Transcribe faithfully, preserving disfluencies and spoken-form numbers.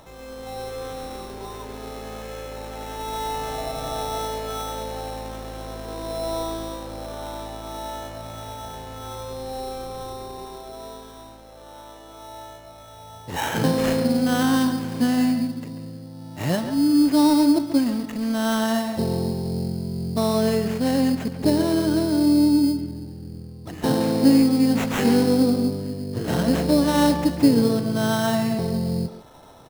And I think heaven's on the brink, and I always think it down. When nothing is true, life will have to do, and I